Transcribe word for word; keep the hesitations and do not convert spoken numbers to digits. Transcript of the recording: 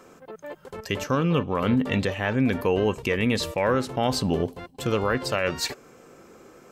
They turn the run into having the goal of getting as far as possible to the right side of the screen.